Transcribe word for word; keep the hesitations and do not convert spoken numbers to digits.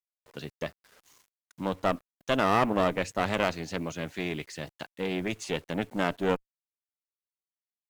sitten. Mutta tänä aamuna oikeastaan heräsin semmoiseen fiilikseen, että ei vitsi, että nyt nämä työ